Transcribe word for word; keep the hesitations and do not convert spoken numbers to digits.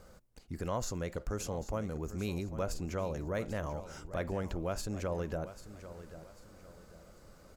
You can also make a personal appointment with me, Weston Jolly, right now by going to weston jolly dot com.